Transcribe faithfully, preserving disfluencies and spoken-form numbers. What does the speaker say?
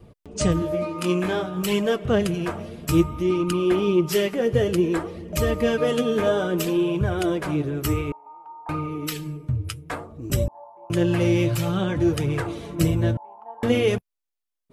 ಚಲ್ವಿ ನಿನ್ನ ನೆನಪಲಿ ಇದ್ದೀನಿ ಜಗದಲ್ಲಿ, ಜಗವೆಲ್ಲ ನೀನಾಗಿರುವೆ. ನಿನ್ನಲ್ಲೇ ಹಾಡುವೆ, ನೆನಪಲ್ಲೇ